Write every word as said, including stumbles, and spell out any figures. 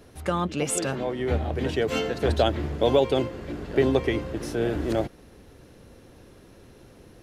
Guard Lister. No, you have an issue. That's the first time. Well, well done. Been lucky. It's, uh, you know.